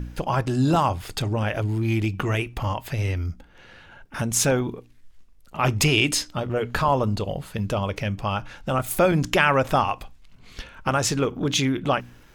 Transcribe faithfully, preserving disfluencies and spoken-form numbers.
thought I'd love to write a really great part for him. And so I did. I wrote Karlendorf in Dalek Empire. Then I phoned Gareth up and I said, look, would you like